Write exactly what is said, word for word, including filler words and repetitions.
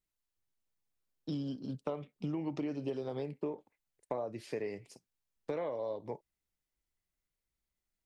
Il il tan il lungo periodo di allenamento fa la differenza, però boh.